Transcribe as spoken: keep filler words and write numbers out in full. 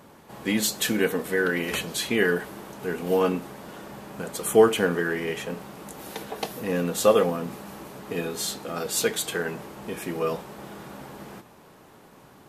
these two different variations here, there's one that's a four turn variation, and this other one is a six turn, if you will.